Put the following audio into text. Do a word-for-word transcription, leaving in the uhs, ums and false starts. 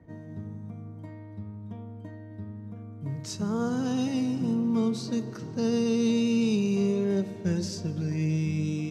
Time moves the clay irreversibly.